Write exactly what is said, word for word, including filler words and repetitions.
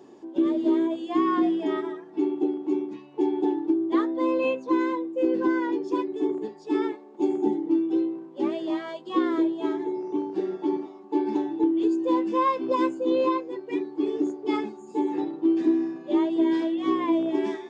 呀呀呀呀，大杯里长堤往下各自家，呀呀呀呀。Mister Ted Lassie and the breakfast nuts, yeah yeah yeah yeah.